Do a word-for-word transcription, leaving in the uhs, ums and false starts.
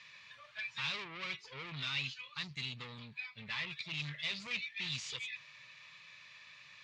I'll work all night until dawn, and I'll clean every piece of